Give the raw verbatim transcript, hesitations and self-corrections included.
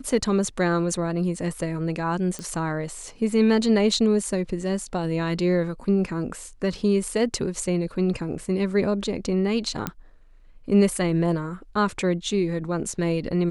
So Thomas Browne was writing his essay on the Gardens of Cyrus. His imagination was so possessed by the idea of a quincunx that he is said to have seen a quincunx in every object in nature. In the same manner, after a Jew had once made an